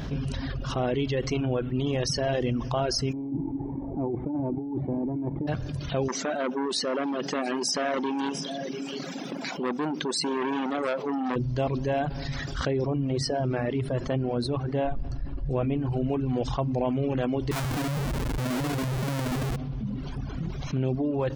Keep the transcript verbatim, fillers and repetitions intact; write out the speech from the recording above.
خارجة وابن يسار قاسم أوفى أبو سلمة أوفى أبو سلمة عن سالم وبنت سيرين وأم الدرداء خير النساء معرفة وزهدا ومنهم المخضرمون مدرك نبوة